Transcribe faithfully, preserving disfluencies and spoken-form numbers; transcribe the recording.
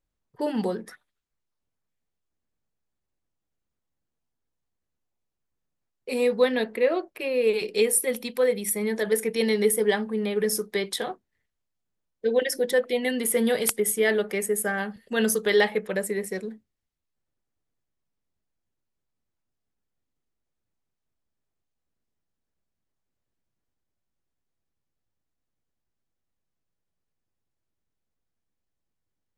Humboldt. Eh, bueno, creo que es el tipo de diseño tal vez que tienen ese blanco y negro en su pecho. Según escucho, tiene un diseño especial lo que es esa, bueno, su pelaje, por así decirlo.